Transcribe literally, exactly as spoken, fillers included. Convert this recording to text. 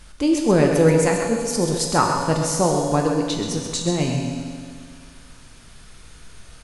These words are exactly the sort of stuff that is sold by the witches of today.